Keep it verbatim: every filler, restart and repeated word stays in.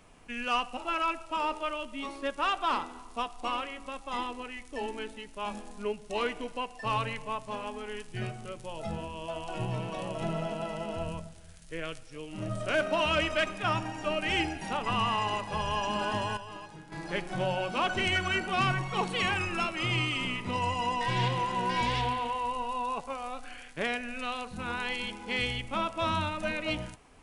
La povera al papero disse papà, papari papaveri come si fa? Non puoi tu papari papaveri, disse papà. E aggiunse poi beccando l'insalata, che cosa ti vuoi far, così è la vita. E lo sai che i papaveri